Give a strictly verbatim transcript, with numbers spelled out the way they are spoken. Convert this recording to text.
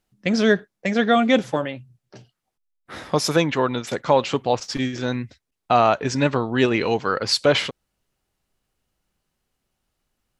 things are things are going good for me. What's the thing, Jordan, is that college football season uh, is never really over, especially